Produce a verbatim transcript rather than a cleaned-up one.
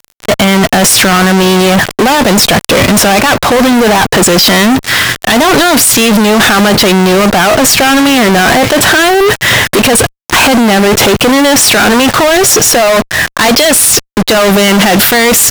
an astronomy lab instructor. And so I got pulled into that position. I don't know if Steve knew how much I knew about astronomy or not at the time, because I had never taken an astronomy course, so I just dove in head first,